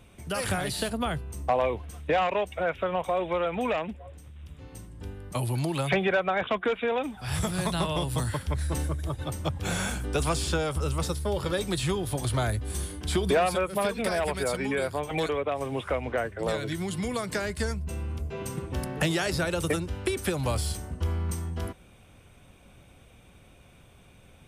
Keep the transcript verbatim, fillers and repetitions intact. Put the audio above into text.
Dag Gijs, zeg het maar. Hallo. Ja, Rob, even nog over uh, Mulan. Over Mulan? Vind je dat nou echt zo'n kutfilm? Waar hebben we het nou over? dat, was, uh, dat was dat vorige week met Jules, volgens mij. Jules, die ja, maar dat was niet een half jaar. Die uh, van zijn moeder ja. wat anders moest komen kijken, geloof ja, ik. Die moest Mulan kijken. En jij zei dat het een piepfilm was.